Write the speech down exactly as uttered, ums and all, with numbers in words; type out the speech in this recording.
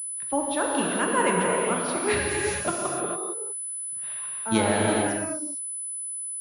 Well, junky, and I'm not enjoying watching this, so, uh, Yeah.